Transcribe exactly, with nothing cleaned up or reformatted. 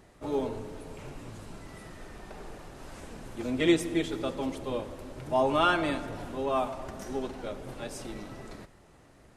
Евангелист пишет о том, что волнами была лодка носима.